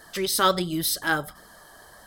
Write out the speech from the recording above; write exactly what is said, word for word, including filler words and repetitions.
saw the use of